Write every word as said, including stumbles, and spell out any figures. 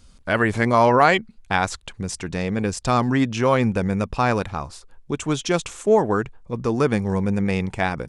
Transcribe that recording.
"Everything all right?" asked Mister Damon as Tom rejoined them in the pilot house, which was just forward of the living room in the main cabin.